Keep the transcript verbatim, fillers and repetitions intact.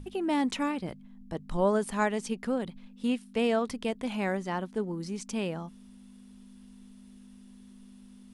Piggy Man tried it, but pull as hard as he could, he failed to get the hairs out of the Woozy's tail.